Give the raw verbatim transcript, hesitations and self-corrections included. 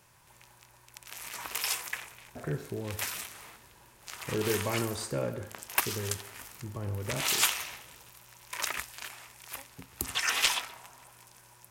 Chapter four. Or their bino stud for their bino adapters.